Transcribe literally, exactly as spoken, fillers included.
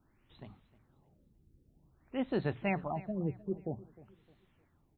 This is a sample. I think it's people.